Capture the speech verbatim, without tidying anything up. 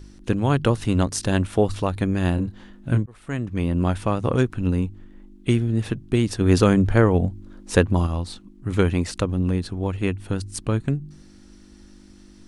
Then why doth he not stand forth like a man, and befriend me and my father openly, even if it be to his own peril?" said Myles, reverting stubbornly to what he had first spoken.